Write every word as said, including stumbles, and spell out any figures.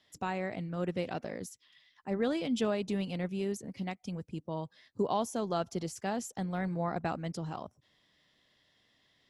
inspire and motivate others. I really enjoy doing interviews and connecting with people who also love to discuss and learn more about mental health.